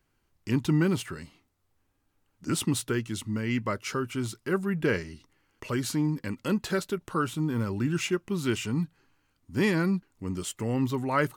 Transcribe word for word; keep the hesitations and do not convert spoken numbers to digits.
into ministry. This mistake is made by churches every day, placing an untested person in a leadership position. Then, when the storms of life